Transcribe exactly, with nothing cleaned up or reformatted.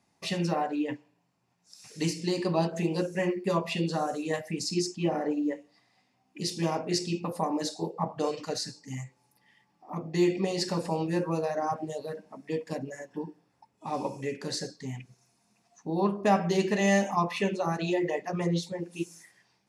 Options आ रही है, display के बाद फिंगरप्रिंट के ऑप्शंस आ रही है, फेसेस की आ रही है। इसमें आप इसकी परफॉर्मेंस को अप डाउन कर सकते हैं। अपडेट में इसका फर्मवेयर वगैरह आपने अगर अपडेट करना है तो आप अपडेट कर सकते हैं। फोर्थ पे आप देख रहे हैं ऑप्शंस आ रही है डाटा मैनेजमेंट की।